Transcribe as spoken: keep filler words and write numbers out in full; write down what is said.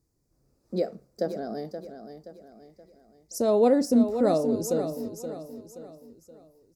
Yeah, definitely, yeah, definitely, definitely, definitely. So what are some so pros, what are some pros of, of, of, of, of